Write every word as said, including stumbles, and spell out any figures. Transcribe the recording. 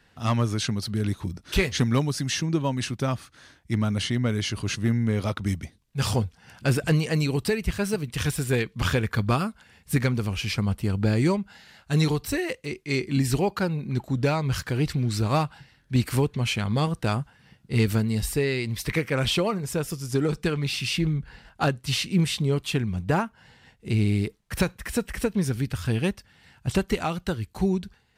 העם הזה שמצביע ליכוד. כן. שהם לא מוצאים שום דבר משותף עם האנשים האלה שחושבים רק ביבי. נכון. אז אני, אני רוצה להתייחס לזה, ולהתייחס לזה בחלק הבא. זה גם דבר ששמעתי הרבה היום. אני רוצה אה, אה, לזרוק כאן נקודה מחקרית מוזרה בעקבות מה שאמרת, אה, ואני אעשה, אני מסתכל כאן על השעון, אני אנסה לעשות את זה לא יותר מ-שישים עד תשעים שניות של מדע, אה, קצת, קצת, קצת מזווית אחרת. אתה תיארת ריקוד